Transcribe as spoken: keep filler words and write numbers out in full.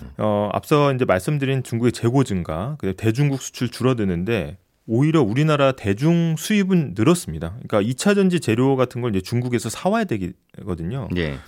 어, 앞서 이제 말씀드린 중국의 재고 증가, 대중국 수출 줄어드는데 오히려 우리나라 대중 수입은 늘었습니다. 그러니까 이 차 전지 재료 같은 걸 이제 중국에서 사와야 되거든요. 예.